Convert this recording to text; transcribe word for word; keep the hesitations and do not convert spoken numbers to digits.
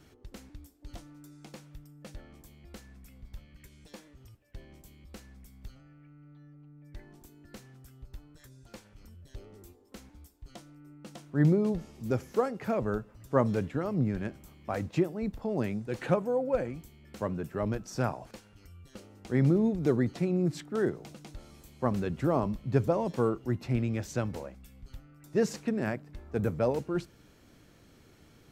Remove the front cover from the drum unit by gently pulling the cover away from the drum itself. Remove the retaining screw from the drum developer retaining assembly. Disconnect the developer's